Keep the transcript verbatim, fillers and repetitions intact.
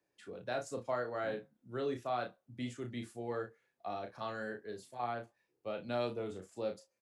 Beachwood. That's the part where I really thought Beach would be four, uh, Connor is five, but no, those are flipped.